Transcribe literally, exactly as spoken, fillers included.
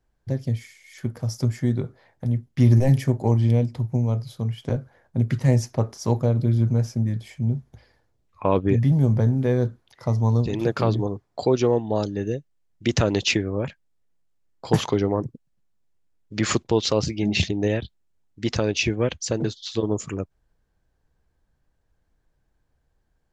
Derken şu kastım şuydu. Hani birden çok orijinal topum vardı sonuçta. Hani bir tanesi patlasa o kadar da üzülmezsin diye düşündüm. Abi Bilmiyorum, benim de evet kazmalığım seninle çok oluyor. kazmanın kocaman mahallede bir tane çivi var. Koskocaman bir futbol sahası genişliğinde yer. Bir tane çivi var. Sen de tutup onu fırlat.